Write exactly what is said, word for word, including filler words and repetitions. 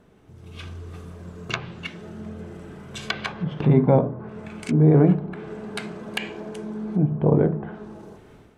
Let's take a bearing, install it.